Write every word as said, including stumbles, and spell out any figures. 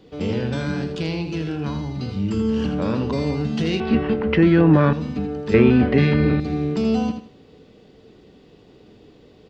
and I can't get along with you. I'm gonna take you to your mama, baby.